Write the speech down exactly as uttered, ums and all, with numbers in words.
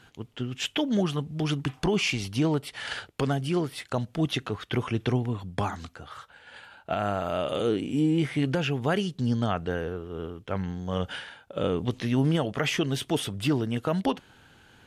Вот что можно, может быть, проще сделать, понаделать компотиков в трехлитровых банках? Их даже варить не надо. Там, вот у меня упрощенный способ делания компота.